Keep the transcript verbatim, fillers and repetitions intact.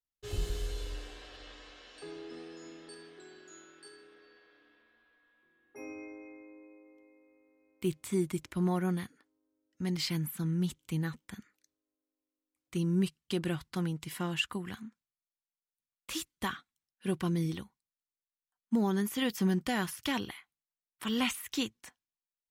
Det är tidigt på morgonen, men det känns som mitt i natten. Det är mycket bråttom in till förskolan. Titta, ropar Milo. Månen ser ut som en dödskalle. Vad läskigt.